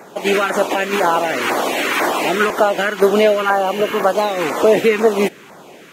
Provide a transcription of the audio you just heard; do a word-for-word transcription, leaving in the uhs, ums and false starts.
दीवार से पानी आ रहा है, हम लोग का घर डूबने वाला है, हम लोग को बचाओ।